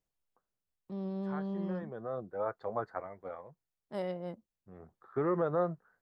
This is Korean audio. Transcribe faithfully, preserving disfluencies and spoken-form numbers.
사십 음, 명이면은 내가 정말 잘한 거야. 예, 예. 음, 그러면은